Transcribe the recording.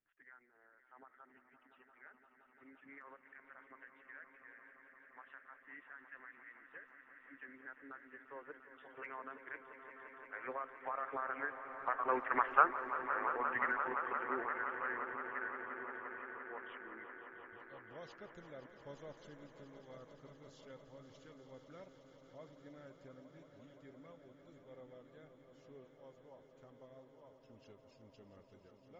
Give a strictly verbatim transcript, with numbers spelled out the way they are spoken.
ustidan samarqandlik chiqqan. Buning uchun albatta katta rahmat aytish kerak. Mashaqqatli ish ancha menimcha. Shuncha mehnatning natijasida hozir o'qigan odam kirib, lug'at varaqlarini farqlab o'tirmasdan o'zligini boshqa tillar, qozoqcha, ingliz lug'at, qirg'izcha, polishcha lug'atlar hozirgina aytganimdek yigirma o'ttiz baravarga so'z ozroq, kambag'alroq shuncha shuncha martaga.